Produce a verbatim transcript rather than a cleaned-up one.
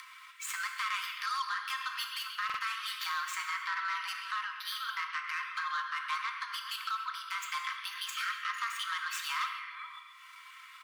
Sementara itu, wakil pemimpin Partai Hijau Senator Melvin Farooqi mengatakan bahwa pandangan pemimpin komunitas dan aktivis hak asasi manusia